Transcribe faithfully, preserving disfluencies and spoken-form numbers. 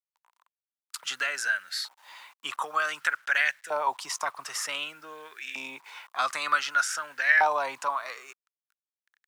de dez anos. E como ela interpreta o que está acontecendo, e ela tem a imaginação dela, então é,